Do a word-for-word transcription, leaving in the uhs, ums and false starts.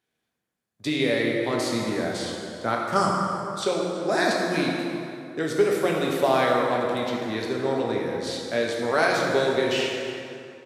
D A on C B S dot com. So last week, there's been a friendly fire on the P G P, as there normally is, as Mraz and Bogusch